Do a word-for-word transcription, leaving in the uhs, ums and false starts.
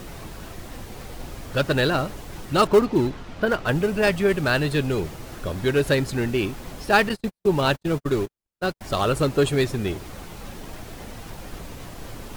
గత నెల నా కొడుకు తన అండర్ గ్రాడ్యుయేట్ మేనేజర్ను కంప్యూటర్ సైన్స్ నుండి స్టాటిస్టిక్స్కు మార్చినప్పుడు నాకు చాలా సంతోషం వేసింది.